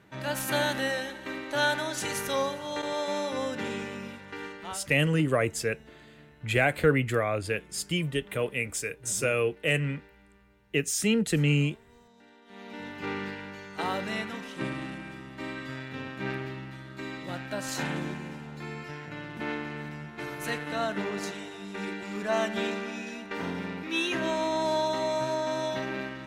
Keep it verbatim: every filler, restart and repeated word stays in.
Stan Lee writes it, Jack Kirby draws it, Steve Ditko inks it. So, and it seemed to me